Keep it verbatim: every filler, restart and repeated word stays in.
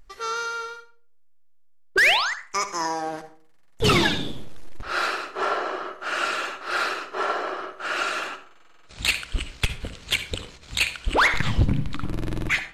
Uh-oh.